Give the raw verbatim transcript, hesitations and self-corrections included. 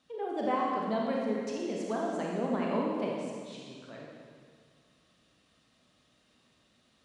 I know the back of number thirteen as well as I know my own face, she declared.